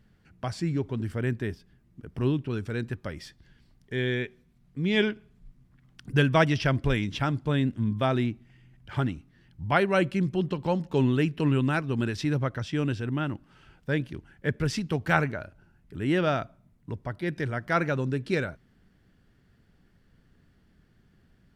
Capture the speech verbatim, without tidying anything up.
pasillos con diferentes productos de diferentes países. Eh, miel del Valle Champlain, Champlain Valley Honey. buy right king punto com con Leighton Leonardo, merecidas vacaciones, hermano. Thank you. Expresito Carga, que le lleva los paquetes, la carga donde quiera.